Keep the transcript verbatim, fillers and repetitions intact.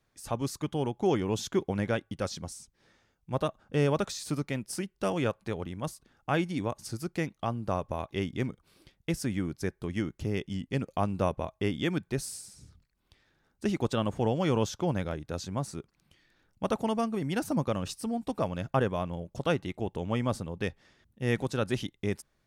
サブスク登録をよろしくお願いいたします。また、えー、私、鈴研ツイッターをやっております。アイディー は鈴研アンダーバー エーエム、エスユーゼットユーケーイーエヌ アンダーバー エーエム です。ぜひこちらのフォローもよろしくお願いいたします。またこの番組、皆様からの質問とかもね、あればあの答えていこうと思いますので、えー、こちらぜひ、えー、